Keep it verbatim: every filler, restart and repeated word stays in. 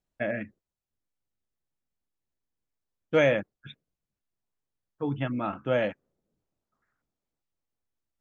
哎哎，对，秋天嘛，对。